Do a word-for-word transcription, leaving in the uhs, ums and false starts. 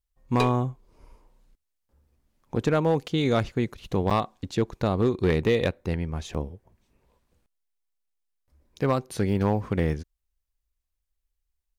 ま。こちらもキーが低い人はいちオクターブ上でやってみましょう。では次のフレーズ。